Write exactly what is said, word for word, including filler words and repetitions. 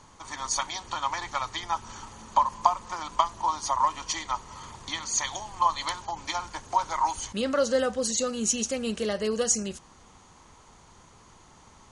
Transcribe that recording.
de financiamiento en América Latina por parte del Banco de Desarrollo China y el segundo a nivel mundial después de Rusia. Miembros de la oposición insisten en que la deuda significa